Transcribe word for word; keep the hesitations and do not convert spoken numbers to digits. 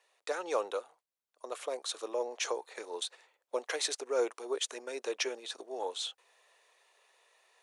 Down yonder, on the flanks of the long chalk hills, one traces the road by which they made their journey to the wars.